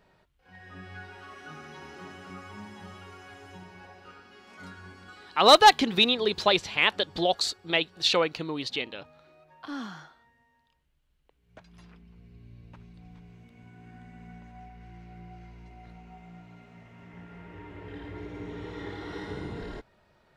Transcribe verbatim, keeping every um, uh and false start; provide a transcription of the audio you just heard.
I love that conveniently placed hat that blocks make showing Kamui's gender. Ah.